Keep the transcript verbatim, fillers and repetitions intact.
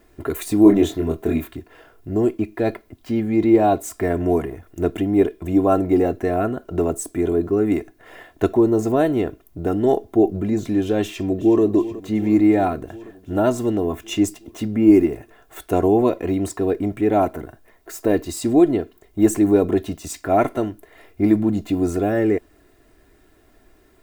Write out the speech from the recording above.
как в сегодняшнем отрывке, но и как Тивериадское море, например, в Евангелии от Иоанна, двадцать первой главе. Такое название дано по близлежащему городу Тивериада, названного в честь Тиберия, второго римского императора. Кстати, сегодня, если вы обратитесь к картам или будете в Израиле,